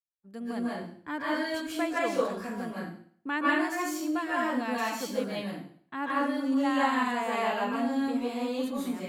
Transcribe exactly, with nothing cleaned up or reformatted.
दोंमोन आरो फिन बायजोआव ओंखारदोंमोन मानोना सिंनि बाहागोआ सिदोबनायमोन आरो मैला जायालाबानो बेहाय गसंनाय